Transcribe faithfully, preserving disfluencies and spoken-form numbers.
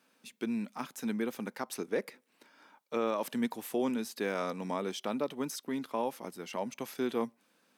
Ich bin acht Zentimeter von der Kapsel weg. Äh, auf dem Mikrofon ist der normale Standard-Windscreen drauf, also der Schaumstofffilter.